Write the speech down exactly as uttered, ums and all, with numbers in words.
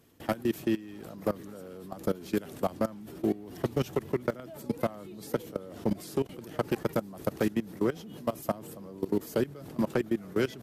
حالي في معناتها جراحه العظام، ونحب نشكر كل الدارات نتاع المستشفى حوم السوق اللي حقيقه معناتها قايمين بالواجب مع الساعه ظروف صعيبه، اما قايمين بالواجب.